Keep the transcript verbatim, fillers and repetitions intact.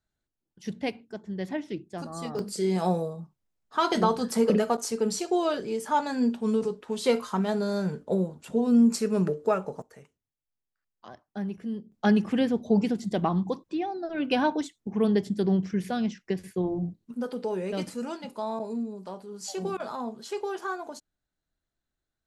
주택 같은 데 살 수 그치, 있잖아. 그치, 어. 하긴 어, 나도 제, 그리고 내가 지금 시골에 사는 돈으로 도시에 가면은, 어, 좋은 집은 못 구할 것 같아. 아, 아니 근 아니 그래서 거기서 진짜 마음껏 뛰어놀게 하고 싶고 그런데 진짜 너무 불쌍해 죽겠어. 근데 또 너 얘기 야, 들으니까, 어, 나도 시골, 어, 아, 시골 사는 거